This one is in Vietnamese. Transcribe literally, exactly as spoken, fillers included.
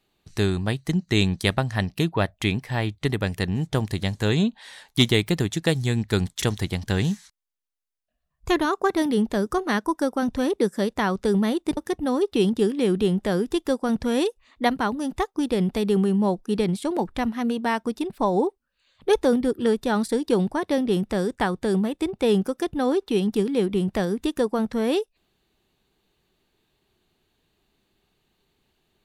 từ máy tính tiền và ban hành kế hoạch triển khai trên địa bàn tỉnh trong thời gian tới. Vì vậy, các tổ chức cá nhân cần trong thời gian tới. Theo đó, hóa đơn điện tử có mã của cơ quan thuế được khởi tạo từ máy tính có kết nối chuyển dữ liệu điện tử với cơ quan thuế, đảm bảo nguyên tắc quy định tại Điều mười một Nghị định số một trăm hai mươi ba của Chính phủ. Đối tượng được lựa chọn sử dụng hóa đơn điện tử tạo từ máy tính tiền có kết nối chuyển dữ liệu điện tử với cơ quan thuế,